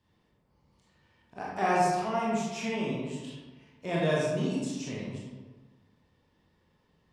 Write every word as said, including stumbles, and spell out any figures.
As times changed and as needs changed,